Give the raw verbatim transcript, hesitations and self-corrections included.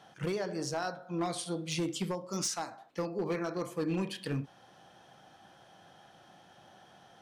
realizado, com o nosso objetivo alcançado. Então o governador foi muito tranquilo.